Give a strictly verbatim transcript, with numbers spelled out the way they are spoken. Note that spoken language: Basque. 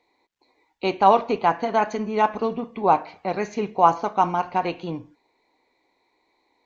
Eta hortik ateratzen dira produktuak Errezilko Azoka markarekin.